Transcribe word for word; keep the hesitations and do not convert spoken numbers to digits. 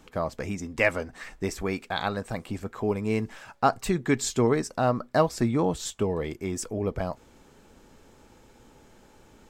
podcast, but he's in Devon this week. Uh, Alan, thank you for calling in. Uh, two good stories. Um, Elsa, your story is all about